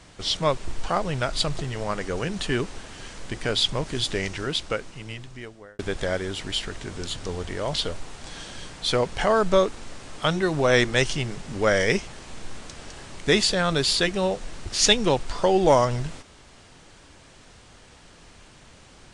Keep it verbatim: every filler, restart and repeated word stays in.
Smoke, probably not something you want to go into because smoke is dangerous, but you need to be aware that that is restricted visibility also. So powerboat underway, making way. They sound a single, single prolonged